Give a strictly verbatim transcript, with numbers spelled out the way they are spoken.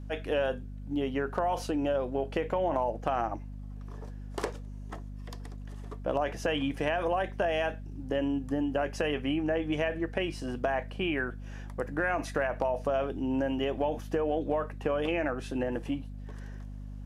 like uh, your crossing uh, will kick on all the time. But like I say, if you have it like that, then then like I say, if even if you have your pieces back here with the ground strap off of it, and then it won't still won't work until it enters. And then if you